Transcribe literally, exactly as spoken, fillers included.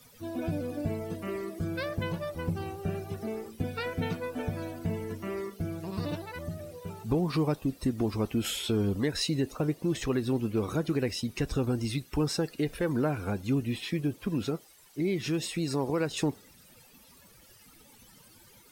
Bonjour à toutes et bonjour à tous, merci d'être avec nous sur les ondes de Radio Galaxie quatre-vingt-dix-huit point cinq F M, la radio du Sud toulousain, et je suis en relation